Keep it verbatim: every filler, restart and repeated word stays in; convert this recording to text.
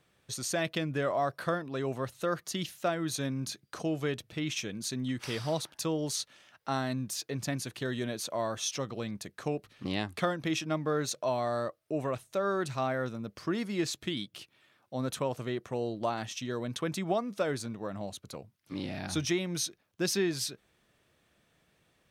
Just a second, there are currently over thirty thousand COVID patients in U K hospitals, and intensive care units are struggling to cope. Yeah. Current patient numbers are over a third higher than the previous peak on the twelfth of April last year, when twenty-one thousand were in hospital. Yeah. So, James, this is